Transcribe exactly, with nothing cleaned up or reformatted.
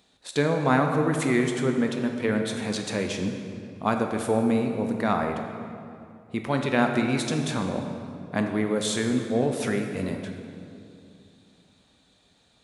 Still, my uncle refused to admit an appearance of hesitation, either before me or the guide. He pointed out the eastern tunnel, and we were soon all three in it.